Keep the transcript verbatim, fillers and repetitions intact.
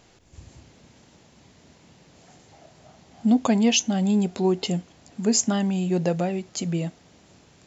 ну конечно они не плоти вы с нами ее добавить тебе